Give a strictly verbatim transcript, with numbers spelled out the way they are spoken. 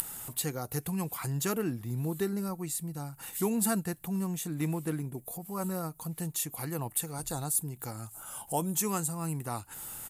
업체가 대통령 관저를 리모델링하고 있습니다. 용산 대통령실 리모델링도 코바나 컨텐츠 관련 업체가 하지 않았습니까? 엄중한 상황입니다.